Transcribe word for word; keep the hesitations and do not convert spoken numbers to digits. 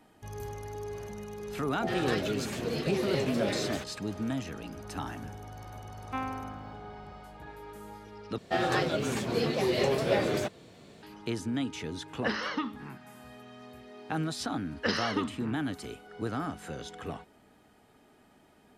Throughout the ages, people have been obsessed with measuring time. The is nature's clock. And the sun provided humanity with our first clock.